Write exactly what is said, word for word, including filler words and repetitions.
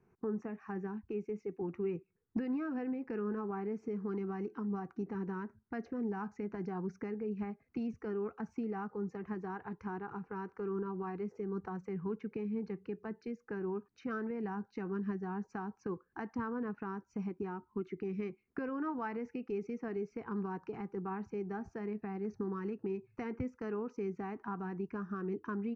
उनसठ हजार cases report हुए। दुनिया भर में कोरोना वायरस से होने वाली अमवात की तादाद पचपन लाख से तजावुज कर गई है। तीस करोड़ अस्सी लाख उनसठ हजार अठारह अफराद कोरोना वायरस से मुतासर हो चुके हैं, जबकि पच्चीस करोड़ छियानवे लाख चौवन हजार सात सौ अट्ठावन अफराद सेहतयाब हो चुके हैं। कोरोना वायरस के केसेस और इससे अमवात के एतबार से दस सरे फहरिस्त ममालिक में तैंतीस करोड़ से ज्यादा आबादी का हामिल अमरीका